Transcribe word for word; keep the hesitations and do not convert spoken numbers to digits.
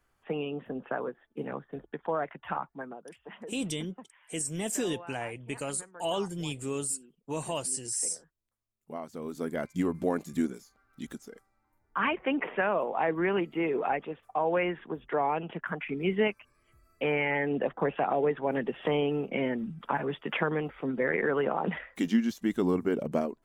singing since I was, you know, since before I could talk, my mother said. He didn't. His nephew so, replied uh, because all the Negroes were horses. Wow, so it was like you were born to do this, you could say. I think so. I really do. I just always was drawn to country music. And, of course, I always wanted to sing, and I was determined from very early on. Could you just speak a little bit about